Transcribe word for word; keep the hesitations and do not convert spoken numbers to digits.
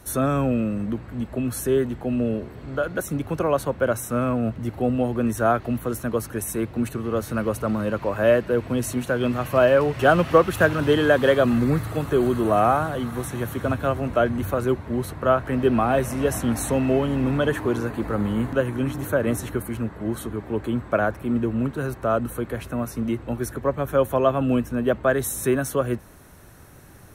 do, de como ser, de como, da, assim, de controlar sua operação, de como organizar, como fazer esse negócio crescer, como estruturar seu negócio da maneira correta. Eu conheci o Instagram do Rafael, já no próprio Instagram dele ele agrega muito conteúdo lá e você já fica naquela vontade de fazer o curso para aprender mais e assim, somou inúmeras coisas aqui para mim. Uma das grandes diferenças que eu fiz no curso, que eu coloquei em prática e me deu muito resultado, foi questão assim de, uma coisa que o próprio Rafael falava muito, né, de aparecer na sua rede